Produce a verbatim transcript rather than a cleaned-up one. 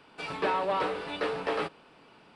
Dawa.